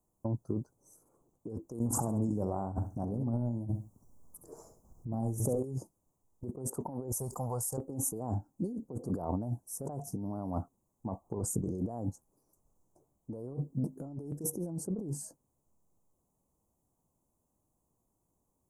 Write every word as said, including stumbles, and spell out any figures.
tudo. Eu tenho família lá na Alemanha, mas aí, depois que eu conversei com você, eu pensei, ah, e Portugal, né? Será que não é uma, uma possibilidade? Daí eu andei pesquisando sobre isso.